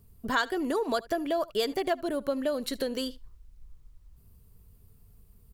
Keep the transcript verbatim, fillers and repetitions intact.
భాగంను మొత్తంలో ఎంత డబ్బు రూపంలో ఉంచుతుంది?